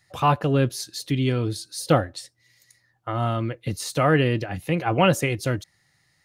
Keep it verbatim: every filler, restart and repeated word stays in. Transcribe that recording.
Apocalypse Studios start? Um, it started, I think, I want to say it started